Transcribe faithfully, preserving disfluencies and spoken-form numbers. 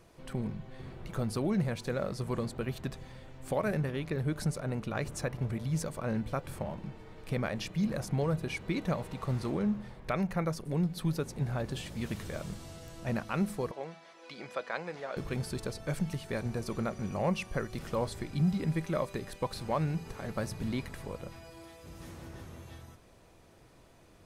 tun. Die Konsolenhersteller, so wurde uns berichtet, fordern in der Regel höchstens einen gleichzeitigen Release auf allen Plattformen. Käme ein Spiel erst Monate später auf die Konsolen, dann kann das ohne Zusatzinhalte schwierig werden. Eine Anforderung, die im vergangenen Jahr übrigens durch das Öffentlichwerden der sogenannten Launch Parity Clause für Indie-Entwickler auf der Xbox One teilweise belegt wurde.